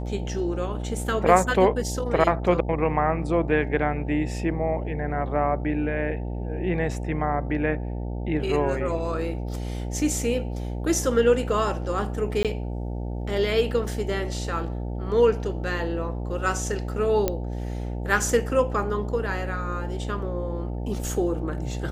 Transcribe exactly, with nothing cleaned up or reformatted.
ti giuro, ci stavo pensando in Tratto, questo tratto da momento. un romanzo del grandissimo, inenarrabile, inestimabile Ilroy. Eroi. Sì, sì, questo me lo ricordo, altro che L A Confidential, molto bello, con Russell Crowe. Russell Crowe quando ancora era, diciamo, in forma, diciamo.